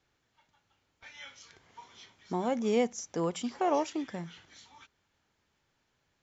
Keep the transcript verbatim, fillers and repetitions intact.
молодец ты очень хорошенькая